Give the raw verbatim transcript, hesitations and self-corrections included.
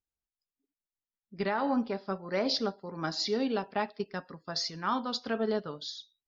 Grau en què afavoreix la formació i la pràctica professional dels treballadors.